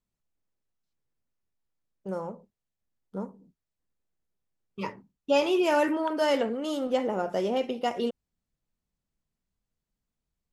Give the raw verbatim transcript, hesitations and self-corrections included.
No, no. Ya. ¿Quién ideó el mundo de los ninjas, las batallas épicas y